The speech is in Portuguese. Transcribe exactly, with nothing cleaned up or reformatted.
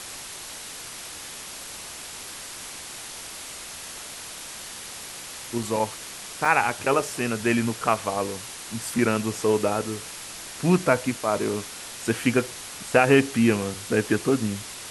Os orcs. Cara, aquela cena dele no cavalo, inspirando os soldados. Puta que pariu. Você fica... Você arrepia, mano. Você arrepia todinho.